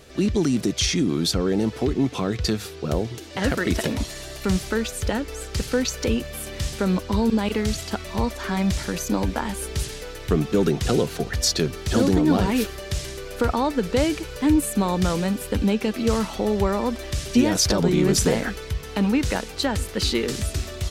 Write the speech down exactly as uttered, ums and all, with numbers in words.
We believe that shoes are an important part of, well, everything. everything. From first steps to first dates, from all-nighters to all-time personal bests. From building pillow forts to building, building a life. life. For all the big and small moments that make up your whole world, D S W, D S W is there. And we've got just the shoes.